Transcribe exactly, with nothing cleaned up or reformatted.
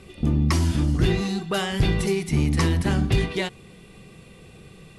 หรือบางทีที่เธอทำอยาก